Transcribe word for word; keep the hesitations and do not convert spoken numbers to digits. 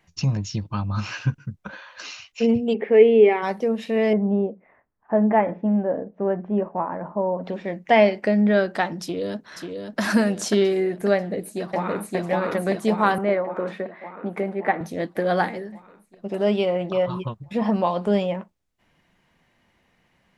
进了计划吗？嗯，你可以呀，就是你很感性的做计划，然后就是带跟着感觉去做你的计划，反正整个计划内容都是你根据感觉得来的，我觉得也也也不是很矛盾呀。